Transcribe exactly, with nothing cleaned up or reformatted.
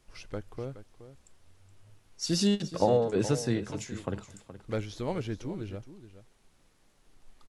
Je sais pas quoi. Si, si, si, en... et ça c'est quand tu feras l'écran. Bah justement, mais j'ai tout déjà.